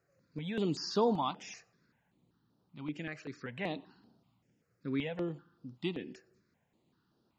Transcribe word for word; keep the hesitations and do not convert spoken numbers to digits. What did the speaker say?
We use them so much that we can actually forget that we ever didn't.